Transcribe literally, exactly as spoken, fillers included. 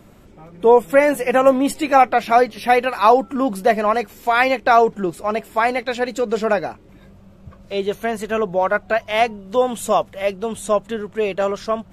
তো ফ্রেন্ডস এটা হলো মিষ্টি কালারটা, শাড়িটার আউটলুকস দেখেন, অনেক ফাইন একটা আউটলুকস, অনেক ফাইন একটা শাড়ি, চোদ্দশো টাকা। এই যে ফ্রেন্ডস এটা হলো বর্ডারটা একদম সফট, একদম সফটের উপরে, এটা হলো